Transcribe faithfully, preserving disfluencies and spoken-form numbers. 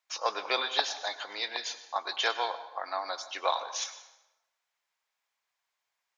of the villages and communities on the Jebel are known as Jibalis.